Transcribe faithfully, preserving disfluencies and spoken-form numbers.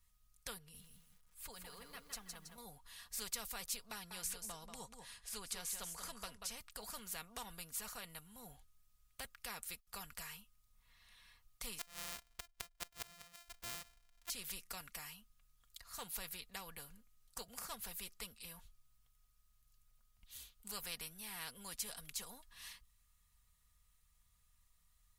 Tôi nghĩ phụ nữ nằm trong nấm mồ, dù cho phải chịu bao nhiêu sự bó buộc, dù cho sống không bằng chết cũng không dám bỏ mình ra khỏi nấm mồ. Tất cả vì con cái. Thì chỉ vì con cái, không phải vì đau đớn, cũng không phải vì tình yêu. Vừa về đến nhà ngồi chưa ấm chỗ